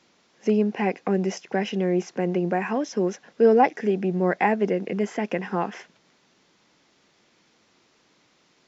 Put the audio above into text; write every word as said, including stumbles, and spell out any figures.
the impact on discretionary spending by households will likely be more evident in the second half